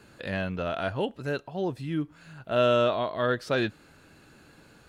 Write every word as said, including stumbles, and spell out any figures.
And uh, I hope that all of you uh, are, are excited